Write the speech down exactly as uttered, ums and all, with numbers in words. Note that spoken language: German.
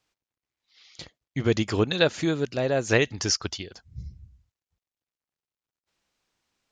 Über die Gründe dafür wird leider selten diskutiert.